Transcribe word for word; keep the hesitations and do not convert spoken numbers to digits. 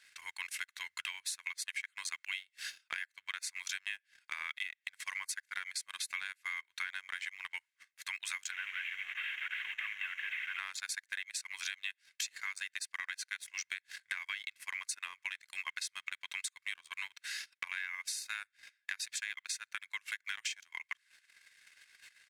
toho konfliktu, kdo se vlastně všechno zapojí a jak to bude samozřejmě i informace, které my jsme dostali v utajeném režimu nebo v tom uzavřeném režimu, tak jsou tam nějaké scénáře, se kterými samozřejmě přicházejí ty zpravodajské služby, dávají informace nám politikům, aby jsme byli potom schopni rozhodnout, ale já se, já si přeji, aby se ten konflikt nerozšiřoval.